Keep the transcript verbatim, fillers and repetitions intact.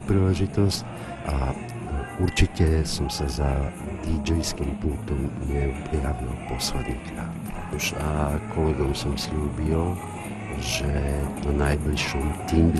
Příležitost a určitě jsem se za DJským pultom neobjavil poslednýkrát. Už a kolegom jsem slúbil, že na najbližšom team